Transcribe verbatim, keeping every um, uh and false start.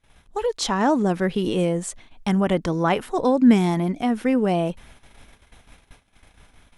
What a child lover he is, and what a delightful old man in every way.